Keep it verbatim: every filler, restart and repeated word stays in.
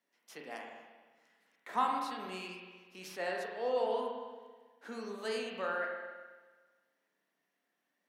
today. Come to me, he says, all who labor